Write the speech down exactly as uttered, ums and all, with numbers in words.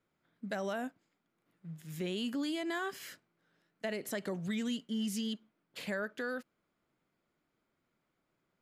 Bella vaguely enough that it's like a really easy character.